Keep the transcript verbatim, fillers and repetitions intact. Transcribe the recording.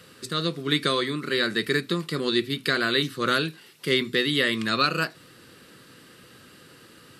El Estado publica hoy un Real Decreto que modifica la ley foral que impedía en Navarra